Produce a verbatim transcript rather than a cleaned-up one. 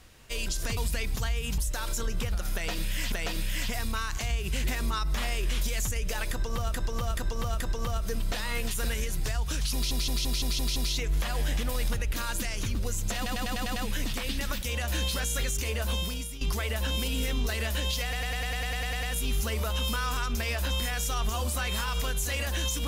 Fails they played, stop till he get the fame, fame. M I A, M I pay. Yeah, say got a couple of, couple of, couple of, couple of them bangs under his belt. Shoot, shoot, shoot, shoot, shoot, shoot, shoot, shit fell. And only played the cards that he was dealt. No, no, no, no. Game navigator, dressed like a skater. Wheezy greater, me him later. Jazzy flavor, mile high mayor. Pass off hoes like hot potato. Super